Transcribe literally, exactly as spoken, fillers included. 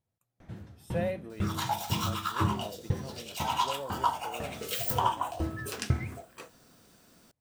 Sadly, my dream is becoming a floral restoration.